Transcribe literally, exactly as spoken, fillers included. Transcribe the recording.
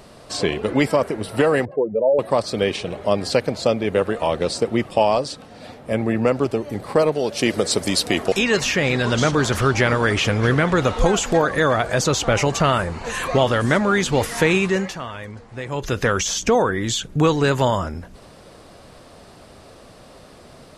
See, but we thought that it was very important that all across the nation on the second Sunday of every August that we pause and remember the incredible achievements of these people. Edith Shane and the members of her generation remember the post-war era as a special time. While their memories will fade in time, they hope that their stories will live on.